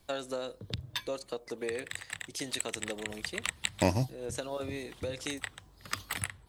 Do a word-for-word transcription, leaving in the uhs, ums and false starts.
tarzda dört katlı bir ev. İkinci katında bununki. Hı hı. Ee, sen o evi belki